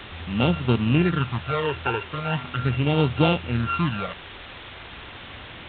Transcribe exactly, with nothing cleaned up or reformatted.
Más de mil refugiados palestinos asesinados ya en Siria.